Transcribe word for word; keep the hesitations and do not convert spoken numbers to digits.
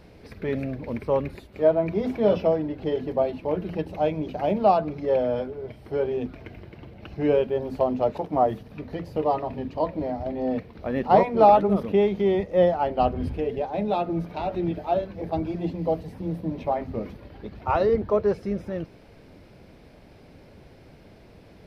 bin und sonst. Ja, dann gehst du ja schon in die Kirche, weil ich wollte dich jetzt eigentlich einladen hier für, die, für den Sonntag. Guck mal, ich, du kriegst sogar noch eine trockene, eine, eine trockene Einladungskirche, äh, Einladungskirche, Einladungskarte mit allen evangelischen Gottesdiensten in Schweinfurt. Mit allen Gottesdiensten in